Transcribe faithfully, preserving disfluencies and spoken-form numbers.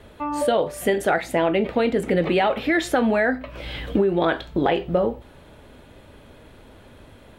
So since our sounding point is going to be out here somewhere, we want light bow,